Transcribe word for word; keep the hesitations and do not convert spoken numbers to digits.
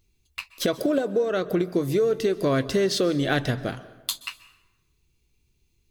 Chakula bora kuliko vyote kwa Wateso ni atapa.